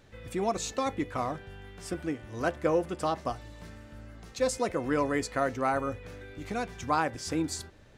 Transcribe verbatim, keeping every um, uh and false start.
If you want to stop your car, simply let go of the top button. Just like a real race car driver, you cannot drive the same speed